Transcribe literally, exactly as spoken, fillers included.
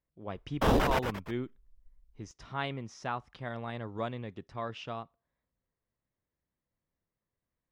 why people call him Boot, his time in South Carolina running a guitar shop.